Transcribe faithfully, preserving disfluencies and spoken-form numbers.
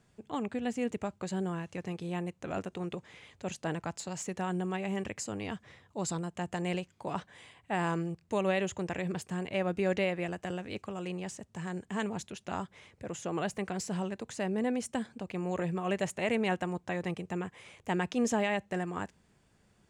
On kyllä silti pakko sanoa, että jotenkin jännittävältä tuntui torstaina katsoa sitä Anna-Maija Henrikssonia osana tätä nelikkoa. Ähm, puolueen eduskuntaryhmästähän Eva Biaudet vielä tällä viikolla linjasi, että hän, hän vastustaa perussuomalaisten kanssa hallitukseen menemistä. Toki muu ryhmä oli tästä eri mieltä, mutta jotenkin tämä, tämäkin sai ajattelemaan, että